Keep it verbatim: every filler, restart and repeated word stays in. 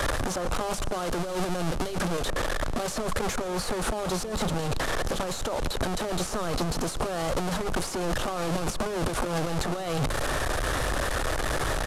as I passed by the well-remembered neighbourhood, my self-control so far deserted me that I stopped and turned aside into the square in the hope of seeing Clara once more before I went away.